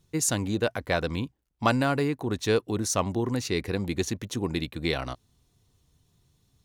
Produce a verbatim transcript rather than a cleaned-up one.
സംഗീത academy മന്നാഡയെക്കുറിച്ച് ഒരു സമ്പൂർണ്ണ ശേഖരം വികസിപ്പിച്ചുകൊണ്ടിരിക്കുകയാണ്.